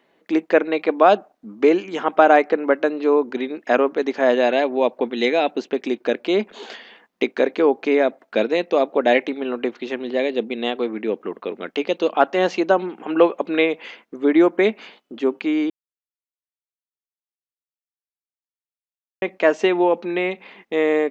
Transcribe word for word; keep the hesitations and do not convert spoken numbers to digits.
Click करने के बाद बेल यहाँ पर आइकन बटन जो ग्रीन एरो पे दिखाया जा रहा है वो आपको मिलेगा। आप उस पर क्लिक करके टिक करके ओके आप कर दें तो आपको डायरेक्ट ईमेल नोटिफिकेशन मिल जाएगा जब भी नया कोई वीडियो अपलोड करूँगा। ठीक है, तो आते हैं सीधा हम लोग अपने वीडियो पे, जो कि कैसे वो अपने